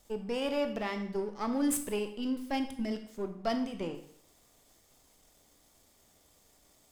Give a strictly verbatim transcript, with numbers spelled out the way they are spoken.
ಬೇರೆ ಬ್ರ್ಯಾಂಡ್ದು Amul spray infant milk food ಬಂದಿದೆ.